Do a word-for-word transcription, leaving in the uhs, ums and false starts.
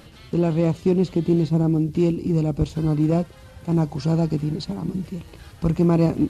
de las reacciones que tiene Sara Montiel y de la personalidad tan acusada que tiene Sara Montiel. Porque María,